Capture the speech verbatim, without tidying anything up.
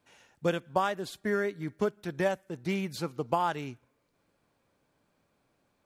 But if by the Spirit you put to death the deeds of the body,